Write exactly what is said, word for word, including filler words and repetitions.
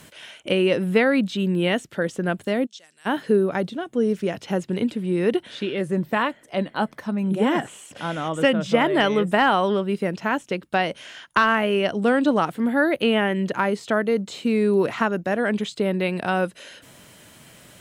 a very genius person up there, Jenna, who I do not believe yet has been interviewed. She is, in fact, an upcoming guest yes. on all the so social Jenna ladies. LaBelle will be fantastic, but I learned a lot from her, and I started to have a better understanding of